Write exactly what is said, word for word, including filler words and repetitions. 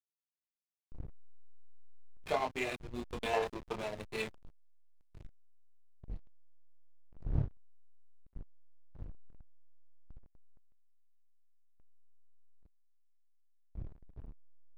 Ciao Pietro, tutto bene, tutto bene, sì.